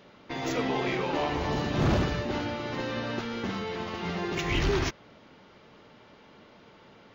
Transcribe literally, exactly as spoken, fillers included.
つもよ。